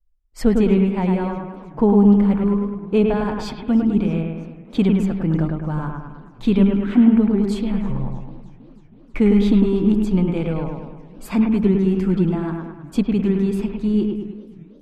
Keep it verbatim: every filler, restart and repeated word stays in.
소재를 위하여 고운 가루 에바 십분의 일에 기름 섞은 것과 기름 한 록을 취하고 그 힘이 미치는 대로 산비둘기 둘이나 집비둘기 새끼